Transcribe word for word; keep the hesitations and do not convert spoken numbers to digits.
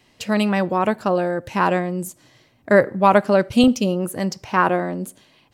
turning my watercolor patterns or watercolor paintings into patterns